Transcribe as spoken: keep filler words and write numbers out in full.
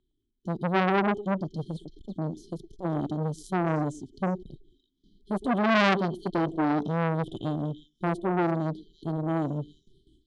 The every moment added to his repugnance, his pride, and his sourness of temper. He stood leaning against the dead wall hour after hour, both bewildered and alarmed.